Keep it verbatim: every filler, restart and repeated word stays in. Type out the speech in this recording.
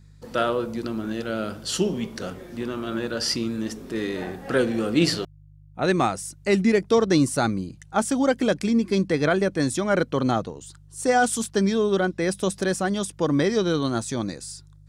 De una manera súbita, de una manera sin este previo aviso. Además, el director de INSAMI asegura que la Clínica Integral de Atención a Retornados se ha sostenido durante estos tres años por medio de donaciones.